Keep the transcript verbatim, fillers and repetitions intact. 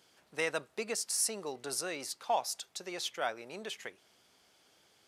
They're the biggest single disease cost to the Australian industry.